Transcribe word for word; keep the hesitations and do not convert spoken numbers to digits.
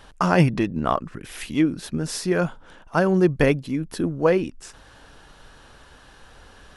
I did not refuse, monsieur. I only begged you to wait.